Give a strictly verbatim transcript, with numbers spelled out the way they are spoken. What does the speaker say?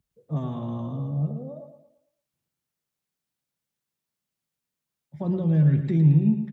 uh, fundamental thing